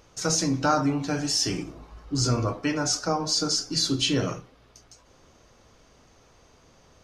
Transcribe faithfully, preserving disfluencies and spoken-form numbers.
está sentado em um travesseiro, usando apenas calças e sutiã.